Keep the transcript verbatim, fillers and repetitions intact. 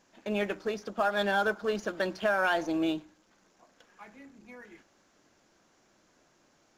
and your police department and other police have been terrorizing me. I didn't hear you.